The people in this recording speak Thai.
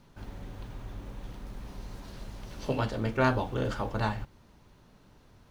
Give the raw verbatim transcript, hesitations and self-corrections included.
ผมอาจจะไม่กล้าบอกเลิกเขาก็ได้